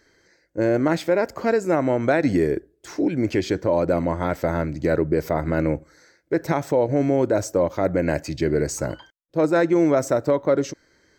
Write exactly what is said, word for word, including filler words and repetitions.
مشورت کار زمانبریه، طول میکشه تا آدم ها حرف همدیگر رو بفهمن و به تفاهم و دست آخر به نتیجه برسن. تازه اگه اون وسط ها کارشون